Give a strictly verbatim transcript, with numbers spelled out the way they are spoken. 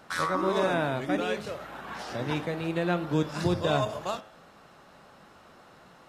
Teka muna. Kanina, kanina lang, good mood ah.